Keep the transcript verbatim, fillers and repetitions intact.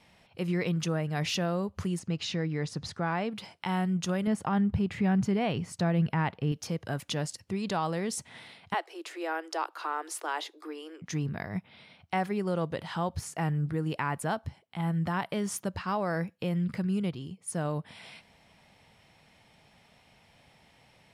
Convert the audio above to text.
If you're enjoying our show, please make sure you're subscribed and join us on Patreon today, starting at a tip of just three dollars at patreon.com slash green dreamer. Every little bit helps and really adds up, and that is the power in community. So